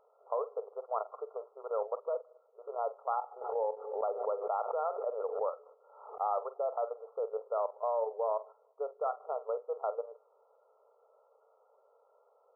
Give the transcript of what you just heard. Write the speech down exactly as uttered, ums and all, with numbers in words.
post and you just want to click and see what it'll look like, you can add classy little like white background and it'll work. Uh, without having to say to yourself, oh, well, this dot translation has any